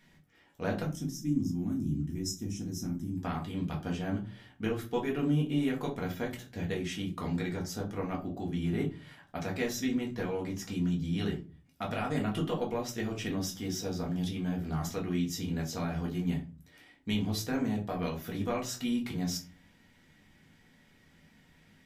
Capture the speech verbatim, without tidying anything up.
Léta před svým zvolením dvě stě šedesátým pátým papežem byl v povědomí i jako prefekt tehdejší Kongregace pro nauku víry a také svými teologickými díly. A právě na tuto oblast jeho činnosti se zaměříme v následující necelé hodině. Mým hostem je Pavel Frývalský, kněz.